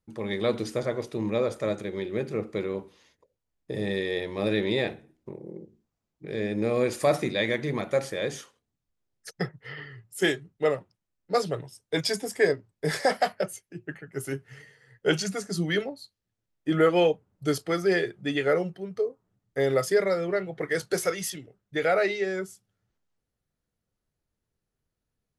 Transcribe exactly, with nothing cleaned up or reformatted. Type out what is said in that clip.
porque claro, tú estás acostumbrado a estar a tres mil metros, pero eh, madre mía, mm, eh, no es fácil, hay que aclimatarse a eso. Sí, bueno, más o menos. El chiste es que, sí, yo creo que sí. El chiste es que subimos y luego, después de, de llegar a un punto en la Sierra de Durango, porque es pesadísimo, llegar ahí es,